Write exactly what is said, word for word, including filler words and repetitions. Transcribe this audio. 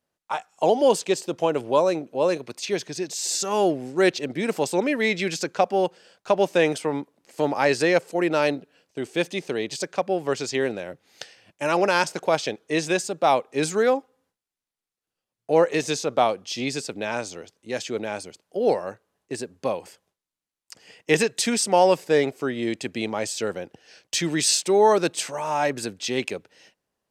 I almost gets to the point of welling welling up with tears because it's so rich and beautiful. So let me read you just a couple couple things from, from Isaiah forty-nine through fifty-three, just a couple verses here and there. And I want to ask the question, is this about Israel or is this about Jesus of Nazareth, Yeshua of Nazareth, or is it both? Is it too small a thing for you to be my servant, to restore the tribes of Jacob